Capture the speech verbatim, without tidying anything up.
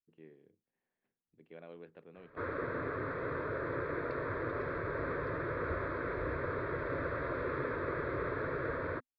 que, de que van a volver a estar de nuevo y todo.